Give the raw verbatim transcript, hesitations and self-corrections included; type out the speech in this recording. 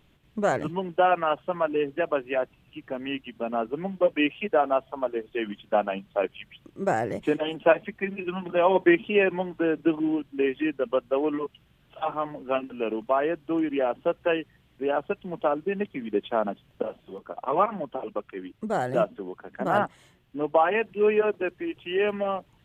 زمونږ دا ناسمه لهجه به زیاتې کمیږي بنا زمونږ به بیخي دا ناسمه لهجه وي چې دا ناانصافي وي چې ناانصافي کوي زمونږ او بیخي موږ د دغه لهجې د بدلولو هم غند لرو. باید دوی ریاست ته ریاست مطالبه نه کوي د چانه تاسو وکړه عوام مطالبه کوي تاسو وکړه کنه نو باید دوی د پی ټی ایم